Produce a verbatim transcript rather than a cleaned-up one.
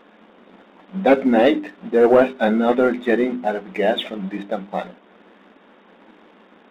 That night, there was another jetting out of gas from a distant planet.